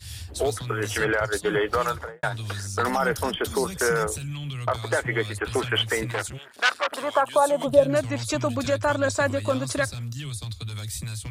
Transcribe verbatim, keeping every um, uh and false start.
optsprezece miliarde de lei doar în trei ani. În urmare, sunt și surse, ar putea fi găsite surse științe. Dar potrivit actuale guvernări, deficitul bugetar lăsat de conducerea